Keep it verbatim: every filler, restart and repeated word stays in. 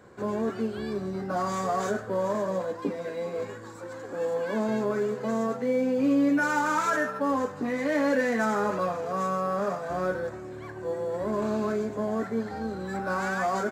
মদিনার পথে ওই মদিনার পথে রে আমার ওই মদিনার